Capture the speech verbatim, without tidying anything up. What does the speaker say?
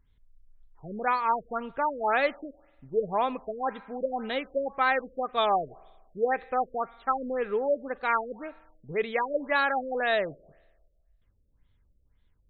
हमरा आशंका अछि जे हम काज पूरा नहि कऽ पाबि सकब, किएक तऽ कक्षामे रोज काज ढेरियायल जा रहल अछि।